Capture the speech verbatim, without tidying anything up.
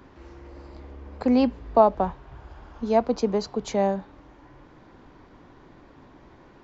клип папа я по тебе скучаю